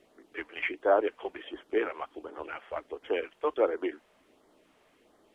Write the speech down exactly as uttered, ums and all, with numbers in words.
pubblicitaria, come si spera, ma come non è affatto certo, sarebbe il